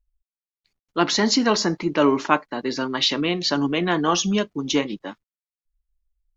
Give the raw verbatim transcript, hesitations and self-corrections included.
L'absència del sentit de l'olfacte des del naixement s'anomena anòsmia congènita.